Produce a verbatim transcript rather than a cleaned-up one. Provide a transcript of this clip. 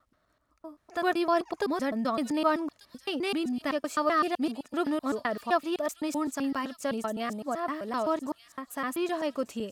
रहेको थिए।